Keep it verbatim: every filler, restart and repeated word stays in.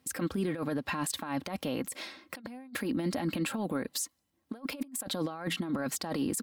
completed over the past five decades, comparing treatment and control groups. Locating such a large number of studies